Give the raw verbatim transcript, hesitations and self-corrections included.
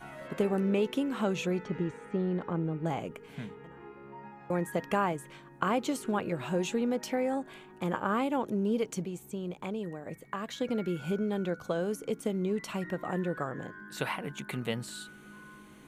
but they were making hosiery to be seen on the leg. Hmm. Bjorn said, guys, I just want your hosiery material, and I don't need it to be seen anywhere. It's actually going to be hidden under clothes. It's a new type of undergarment. So how did you convince